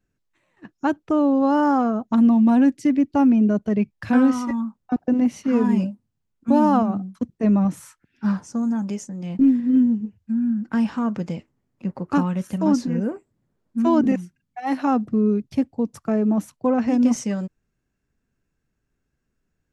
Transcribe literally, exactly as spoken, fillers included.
あとは、あの、マルチビタミンだったり、カルシウム、あマグネシあ、ウムはい。うんうはん。取ってます。あ、そうなんですね。うんうん。うん。アイハーブでよく買あ、われてまそうです。す？うん。そうです。アイハーブ結構使います。そこら辺のいいですよね。